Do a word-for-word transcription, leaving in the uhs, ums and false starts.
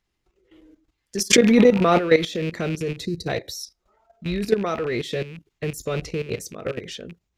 Distributed moderation comes in two types: user moderation and spontaneous moderation.